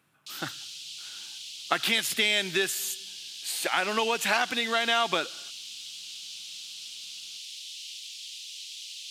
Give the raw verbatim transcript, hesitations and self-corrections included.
I can't stand this. I don't know what's happening right now, but